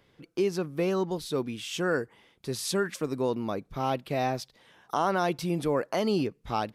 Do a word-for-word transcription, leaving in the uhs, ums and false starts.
is available, so be sure to search for the Golden Mike Podcast on iTunes or any podcast